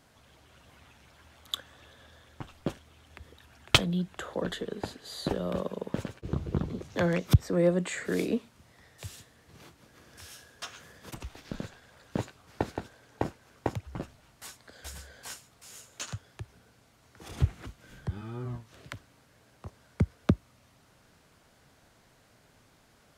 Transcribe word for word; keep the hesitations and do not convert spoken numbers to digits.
I need torches, so... Alright, so we have a tree.